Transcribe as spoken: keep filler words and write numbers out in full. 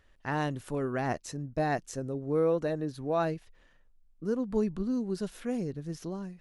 and for rats and bats and the world and his wife, Little Boy Blue was afraid of his life.